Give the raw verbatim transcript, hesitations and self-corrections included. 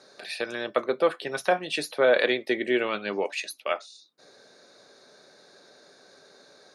профессиональной подготовки и наставничества реинтегрированы в общество.